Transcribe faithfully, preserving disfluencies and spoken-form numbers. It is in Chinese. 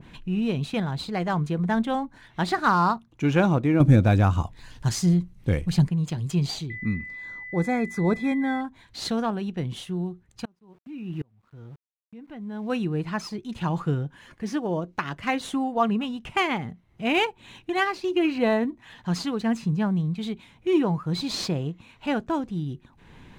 于远炫老师来到我们节目当中。老师好。主持人好，听众朋友大家好。老师，对，我想跟你讲一件事。嗯，我在昨天呢收到了一本书，叫做《绿永河》。原本呢我以为它是一条河，可是我打开书往里面一看，哎，原来他是一个人。老师，我想请教您，就是郁永河是谁？还有到底